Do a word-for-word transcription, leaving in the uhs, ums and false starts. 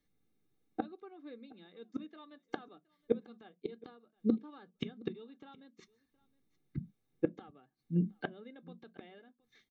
A culpa não foi minha. Eu literalmente estava. Eu vou te contar. Eu estava. Não estava atento. Eu literalmente. Eu estava ali na Ponta Pedra.